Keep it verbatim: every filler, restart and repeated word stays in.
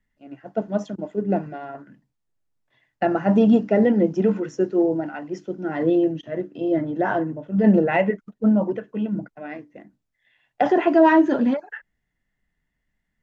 يعني حتى في مصر المفروض لما لما حد يجي يتكلم نديله فرصته، ما نعليش صوتنا عليه، مش عارف ايه يعني. لا، المفروض ان العادة دي تكون موجودة في كل المجتمعات يعني. اخر حاجة بقى عايزة اقولها